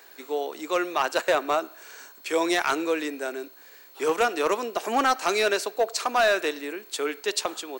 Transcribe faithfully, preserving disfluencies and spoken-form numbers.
이거 이걸 맞아야만 병에 안 걸린다는 여러분, 여러분 너무나 당연해서 꼭 참아야 될 일을 절대 참지 못.